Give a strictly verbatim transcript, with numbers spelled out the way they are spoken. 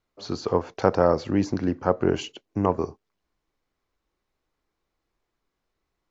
Synopsis of Tata's recently published novel.